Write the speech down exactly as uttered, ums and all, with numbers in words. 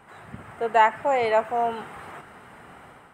তো দেখো এরকম